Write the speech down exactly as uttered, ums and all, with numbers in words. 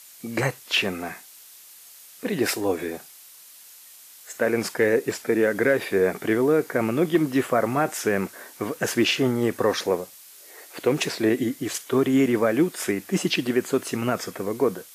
Гатчина. Предисловие. Сталинская историография привела ко многим деформациям в освещении прошлого, в том числе и истории революции тысяча девятьсот семнадцатого года.